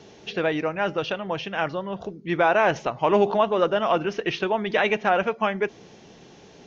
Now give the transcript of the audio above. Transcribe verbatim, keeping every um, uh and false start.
و ایرانی از داشتن ماشین ارزان و خوب بی بهره هستن. حالا حکومت با دادن آدرس اشتباه میگه اگه طرف پایین